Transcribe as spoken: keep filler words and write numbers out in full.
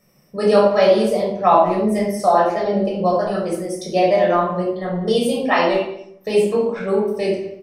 with your queries and problems and solve them, and we can work on your business together along with an amazing private Facebook group with